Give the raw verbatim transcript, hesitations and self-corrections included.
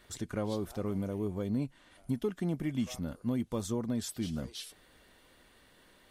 после кровавой Второй мировой войны не только неприлично, но и позорно и стыдно.